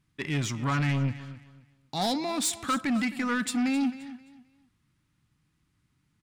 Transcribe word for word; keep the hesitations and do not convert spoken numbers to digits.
is running almost perpendicular to me,